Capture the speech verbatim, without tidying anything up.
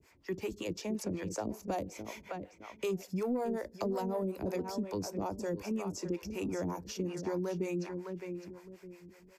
you're taking a chance on yourself. But but if you're allowing other people's thoughts or opinions to dictate your actions, you're living